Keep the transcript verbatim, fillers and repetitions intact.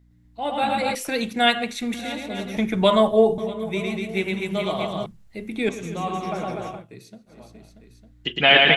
Ama ben de ekstra ikna etmek için bir şey yapmadım. Çünkü bana o veri devriminde lazım. E biliyorsun daha üç ay var neredeyse. İkna etmek